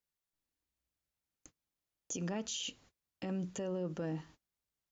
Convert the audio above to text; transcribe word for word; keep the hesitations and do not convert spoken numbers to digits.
тягач мтлб